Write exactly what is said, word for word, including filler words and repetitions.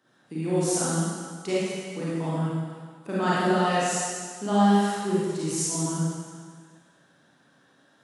For your son, death with honour. For my Callias, life with dishonour.